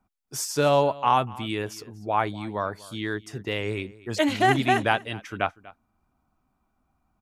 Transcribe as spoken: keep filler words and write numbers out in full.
so obvious why you are here today just reading that introduction.